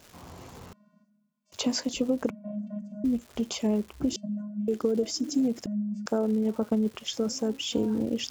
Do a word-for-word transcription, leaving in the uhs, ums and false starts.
Сейчас хочу в игру. Не включают. Пишут три года в сети, никто не искал меня, пока не пришло сообщение. И что